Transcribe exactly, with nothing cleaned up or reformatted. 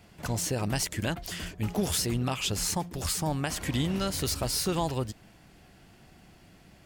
Cancer masculin, une course et une marche cent pour cent masculine, ce sera ce vendredi.